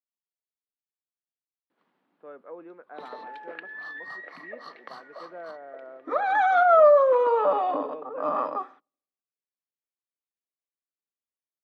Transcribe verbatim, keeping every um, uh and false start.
طيب اول يوم القلعه، بعد كده المتحف المصري الكبير، وبعد كده